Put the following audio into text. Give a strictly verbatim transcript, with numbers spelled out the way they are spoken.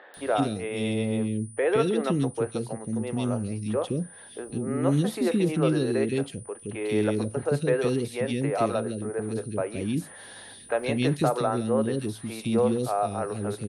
Mira, Mira, eh, eh, Pedro Pedro tiene una tiene una propuesta, propuesta, como tú como tú mismo lo mismo has lo has dicho. dicho. Eh, Eh, no sé no si sé si definirlo de definirlo de derecha, derecha, porque la porque la propuesta de propuesta de Pedro, Pedro, si si bien bien te te habla del habla del progreso del progreso del país, país, también te también te está está hablando hablando de de subsidios subsidios a, a a, los a los